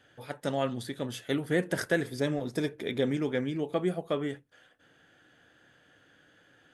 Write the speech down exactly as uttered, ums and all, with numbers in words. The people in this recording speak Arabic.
وحتى نوع الموسيقى مش حلو، فهي بتختلف زي ما قلت لك، جميل وجميل وقبيح وقبيح.